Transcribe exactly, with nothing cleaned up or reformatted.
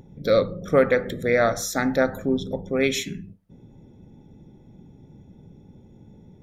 the product via Santa Cruz operation.